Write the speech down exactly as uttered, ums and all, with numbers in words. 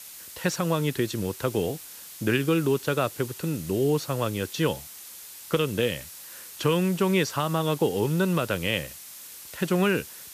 태상황이 되지 못하고 늙을 노자가 앞에 붙은 노 상황이었지요. 그런데 정종이 사망하고 없는 마당에 태종을